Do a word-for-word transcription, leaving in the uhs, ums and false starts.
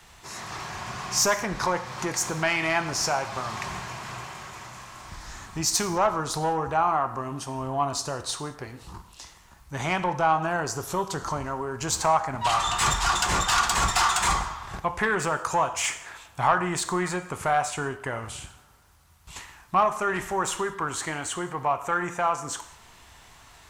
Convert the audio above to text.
Second click gets the main and the side broom. These two levers lower down our brooms when we want to start sweeping. The handle down there is the filter cleaner we were just talking about. Up here is our clutch. The harder you squeeze it, the faster it goes. Model thirty-four sweeper is going to sweep about thirty thousand